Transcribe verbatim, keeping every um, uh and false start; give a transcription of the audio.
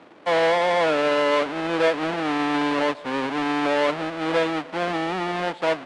إلا إني رسول الله إليكم مصدقا